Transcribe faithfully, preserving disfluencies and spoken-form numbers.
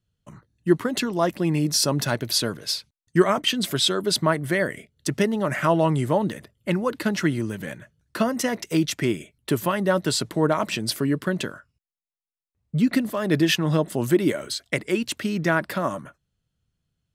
Your printer likely needs some type of service. Your options for service might vary, depending on how long you've owned it and what country you live in. Contact H P to find out the support options for your printer. You can find additional helpful videos at H P dot com.